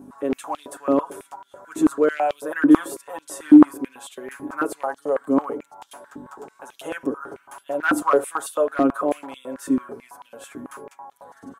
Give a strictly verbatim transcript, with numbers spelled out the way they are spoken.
in twenty twelve, which is where I was introduced into youth ministry, and that's where I grew up going as a camper, and that's where I first felt God calling me into youth ministry.